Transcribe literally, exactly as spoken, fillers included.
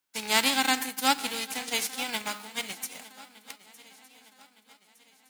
Zeinari garrantzitsuak iruditzen zaizkion emakumeen etxeak.